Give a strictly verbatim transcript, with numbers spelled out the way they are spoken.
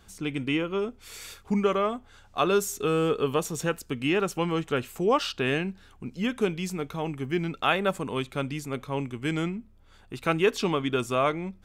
Das legendäre Hunderter, alles, äh, was das Herz begehrt, das wollen wir euch gleich vorstellen. Und ihr könnt diesen Account gewinnen, einer von euch kann diesen Account gewinnen. Ich kann jetzt schon mal wieder sagen,